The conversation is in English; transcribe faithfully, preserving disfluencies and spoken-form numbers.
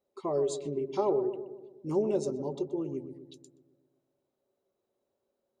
cars can be powered, known as a multiple unit.